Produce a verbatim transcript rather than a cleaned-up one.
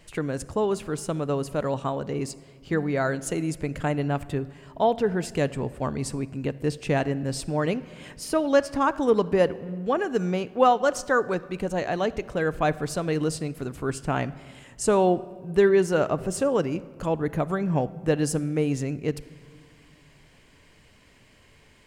is closed for some of those federal holidays. Here we are, and Sadie's been kind enough to alter her schedule for me so we can get this chat in this morning. So let's talk a little bit. One of the main, well, let's start with, because I, I like to clarify for somebody listening for the first time. So there is a, a facility called Recovering Hope that is amazing. It's